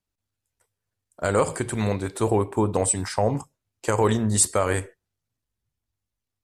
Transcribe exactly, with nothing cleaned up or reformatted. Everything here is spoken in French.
Alors que tout le monde est au repos dans une chambre, Caroline disparaît.